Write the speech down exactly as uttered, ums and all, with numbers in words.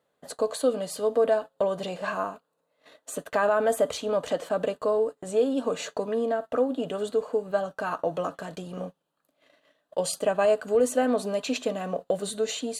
Z koksovny Svoboda Oldřich H. Setkáváme se přímo před fabrikou, z jejíhož komína proudí do vzduchu velká oblaka dýmu. Ostrava je kvůli svému znečištěnému ovzduší